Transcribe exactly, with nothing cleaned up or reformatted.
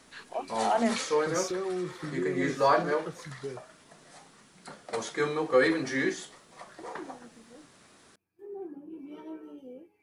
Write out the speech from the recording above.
Oh, soy milk. You can use light milk or skim milk or even juice.